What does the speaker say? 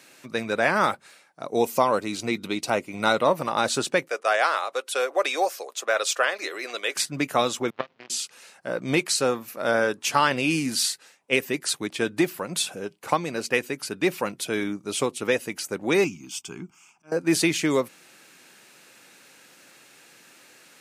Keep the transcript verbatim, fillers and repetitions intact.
Something that our authorities need to be taking note of, and I suspect that they are. But uh, what are your thoughts about Australia in the mix? And because we've got this uh, mix of uh, Chinese ethics, which are different, uh, communist ethics are different to the sorts of ethics that we're used to, uh, this issue of